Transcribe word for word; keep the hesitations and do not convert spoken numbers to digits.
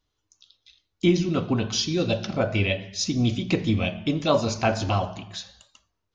És una connexió de carretera significativa entre els estats bàltics.